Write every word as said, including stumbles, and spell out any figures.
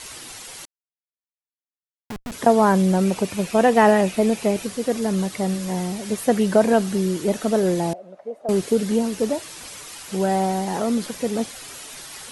طبعا لما كنت بتفرج على فيلم بتاعت الفكر لما كان آه، لسه بيجرب ي- يركب ال- المكنسة ويطير بيها وكده. وأول ما شفت المشهد